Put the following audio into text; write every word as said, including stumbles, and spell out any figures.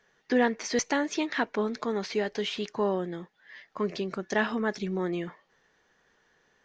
Durante su estancia en Japón conoció a Toshiko Ono, con quien contrajo matrimonio.